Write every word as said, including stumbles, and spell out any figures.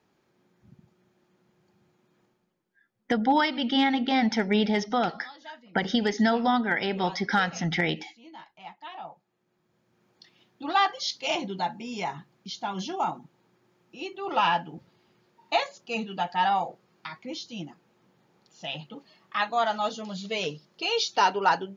The boy began again to read his book, but he was no longer able to concentrate. É a Carol. Do lado esquerdo da Bia está o João. E do lado esquerdo da Carol, a Cristina. Certo? Agora nós vamos ver quem está do lado